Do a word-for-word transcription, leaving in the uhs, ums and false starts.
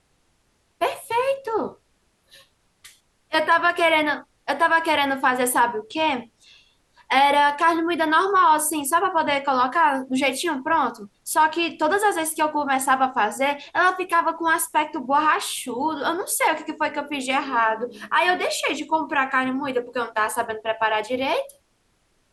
Perfeito! Eu tava querendo, eu tava querendo fazer, sabe o quê? Era carne moída normal, assim, só pra poder colocar do jeitinho pronto. Só que todas as vezes que eu começava a fazer, ela ficava com um aspecto borrachudo. Eu não sei o que que foi que eu fiz de errado. Aí eu deixei de comprar carne moída porque eu não tava sabendo preparar direito.